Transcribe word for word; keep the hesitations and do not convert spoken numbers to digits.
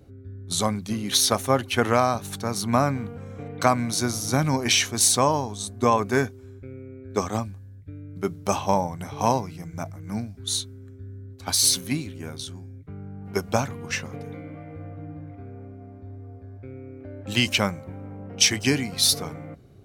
زان دیر سفر که رفت از من، غمزه زن و عشوه ساز داده. دارم به بهانه های مأنوس، تصویری از او به برگشاده. لیکن چه گریستم